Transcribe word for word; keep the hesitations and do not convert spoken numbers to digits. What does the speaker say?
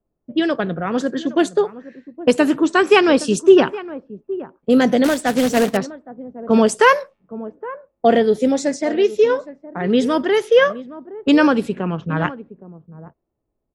cuando aprobamos el presupuesto, esta circunstancia no existía. Y mantenemos estaciones abiertas como están, o reducimos el servicio al mismo precio y no modificamos nada.